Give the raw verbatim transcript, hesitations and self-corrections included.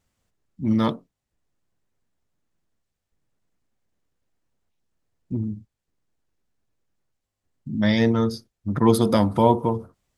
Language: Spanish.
No. Mm, menos. Ruso tampoco.